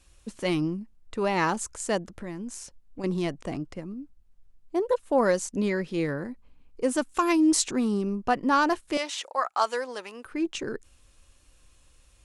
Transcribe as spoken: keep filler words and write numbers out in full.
thing to ask," said the prince, when he had thanked him. "In the forest near here is a fine stream, but not a fish or other living creature.